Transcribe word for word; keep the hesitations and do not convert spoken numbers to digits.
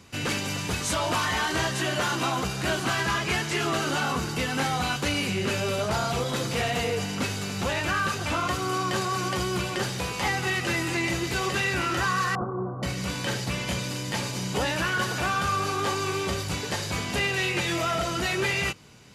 So why I nurture the more, cause when I get you alone, you know I feel okay. When I'm home, everything seems to be right. When I'm home, feeling you holding me.